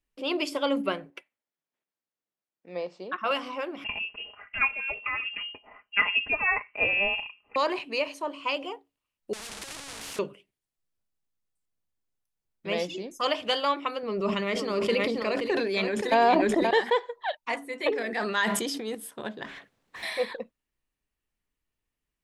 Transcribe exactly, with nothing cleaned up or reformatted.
اتنين بيشتغلوا في بنك. ماشي. هاحاول هاحاول مح صالح بيحصل حاجة و شغل. ماشي، ماشي. صالح ده اللي هو محمد ممدوح. انا معلش انا قلت لك الكاركتر يعني قلت لك يعني قلت لك حسيتك ما جمعتيش مين صالح.